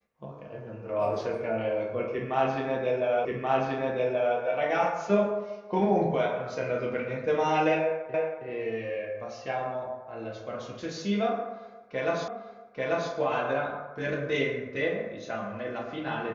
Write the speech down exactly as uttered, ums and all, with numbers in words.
Ok, andrò a cercare qualche immagine del, immagine del, del ragazzo. Comunque, non sei andato per niente male. E passiamo alla squadra successiva, che è la, che è la squadra perdente, diciamo, nella finale